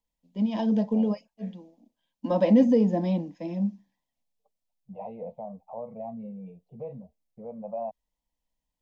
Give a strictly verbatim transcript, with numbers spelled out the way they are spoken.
الدنيا اخده كل واحد وما بقيناش زي زمان، فاهم؟ دي حقيقة فعلا، الحوار يعني كبرنا كبرنا بقى.